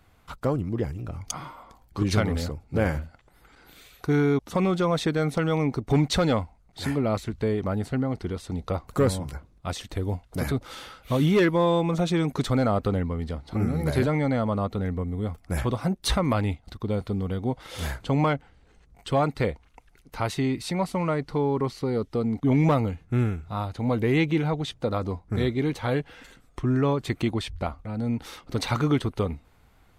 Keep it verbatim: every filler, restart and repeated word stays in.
가까운 인물이 아닌가. 아, 극찬이네요. 네. 네. 그 선우정아 씨에 대한 설명은 그 봄처녀 싱글 나왔을 때 많이 설명을 드렸으니까 그렇습니다. 어, 아실 테고. 네. 어, 이 앨범은 사실은 그 전에 나왔던 앨범이죠. 작년인가 음, 네. 재작년에 아마 나왔던 앨범이고요. 네. 저도 한참 많이 듣고 다녔던 노래고 네. 정말 저한테 다시 싱어송라이터로서의 어떤 욕망을 음. 아 정말 내 얘기를 하고 싶다 나도 음. 내 얘기를 잘 불러 제끼고 싶다라는 어떤 자극을 줬던